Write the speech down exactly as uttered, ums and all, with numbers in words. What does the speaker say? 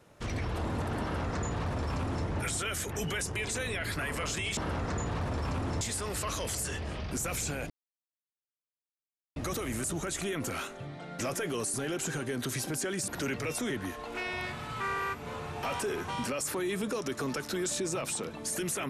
Że w ubezpieczeniach najważniejsi są fachowcy. Zawsze gotowi wysłuchać klienta. Dlatego z najlepszych agentów i specjalistów, który pracuje bie. A ty dla swojej wygody kontaktujesz się zawsze z tym samym.